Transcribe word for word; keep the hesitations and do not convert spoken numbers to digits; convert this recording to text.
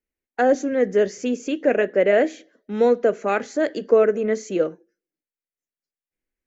És un exercici que requereix molta força i coordinació.